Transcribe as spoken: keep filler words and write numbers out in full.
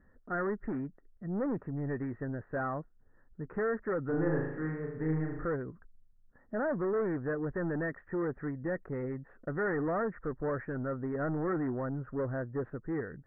I repeat, in many communities in the South, the character of the ministry is being improved. And I believe that within the next two or three decades, a very large proportion of the unworthy ones will have disappeared.